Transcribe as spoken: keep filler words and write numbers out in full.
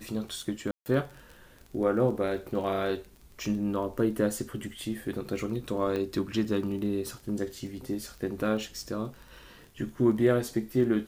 finir tout ce que tu as à faire, ou alors bah, tu n'auras, tu n'auras pas été assez productif dans ta journée, tu auras été obligé d'annuler certaines activités, certaines tâches, et cetera. Du coup, bien respecter le